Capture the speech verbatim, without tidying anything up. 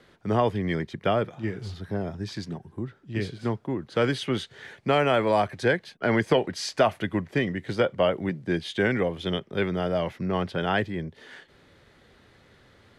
And the whole thing nearly tipped over. Yes. I was like, oh, this is not good. Yes. This is not good. So this was no naval architect, and we thought we'd stuffed a good thing because that boat with the stern drivers in it, even though they were from nineteen eighty and